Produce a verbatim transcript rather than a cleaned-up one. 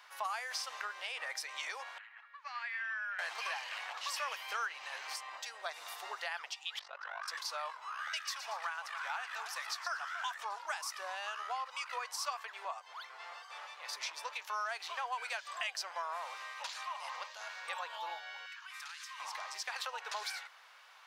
Fire some grenade eggs at you. Fire! And look at that. You start with thirty, and those do, I think, four damage each. That's awesome. So, make two more rounds if you got it. Those eggs hurt. I'm off for a rest, and while the mucoids soften you up. Yeah, so she's looking for her eggs. You know what? We got eggs of our own. And what the? We have, like, little... These guys. These guys are, like, the most